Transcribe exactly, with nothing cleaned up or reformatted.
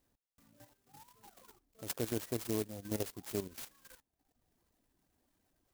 Расскажи, что сегодня в мире случилось.